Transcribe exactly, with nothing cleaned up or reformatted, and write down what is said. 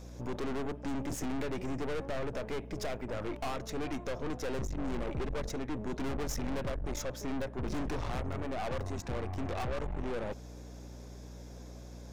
বোতলের উপর তিনটি সিলিন্ডার রেখে দিতে পারে তাহলে তাকে একটি চা দিতে হবে। আর ছেলেটি তখনই চ্যালেঞ্জটি নিয়ে নেয়। এরপর ছেলেটি বোতলের উপর সিলিন্ডার রাখতে সব সিলিন্ডার পড়ে, কিন্তু হার না মেনে আবার চেষ্টা করে, কিন্তু আবারও ক্লিয়ার হয়।